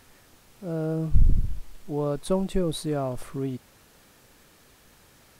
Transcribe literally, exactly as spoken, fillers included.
呃，我终究是要 free。